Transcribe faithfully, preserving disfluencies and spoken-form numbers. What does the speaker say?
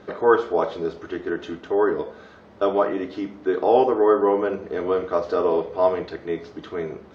course watching this particular tutorial, I want you to keep the, all the Roy Roman and William Costello palming techniques between